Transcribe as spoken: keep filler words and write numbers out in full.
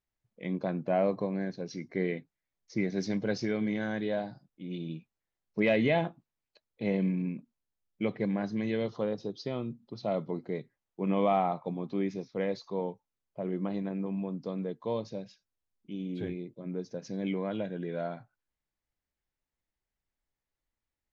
encantado con eso. Así que sí, ese siempre ha sido mi área y fui allá. em, lo que más me llevé fue decepción, tú sabes, porque uno va, como tú dices, fresco, tal vez imaginando un montón de cosas Sí. y cuando estás en el lugar, la realidad